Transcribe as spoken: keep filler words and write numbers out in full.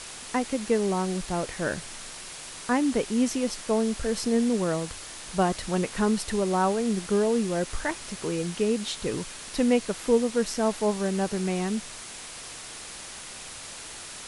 I could get along without her. I'm the easiest going person in the world, but when it comes to allowing the girl you are practically engaged to to make a fool of herself over another man,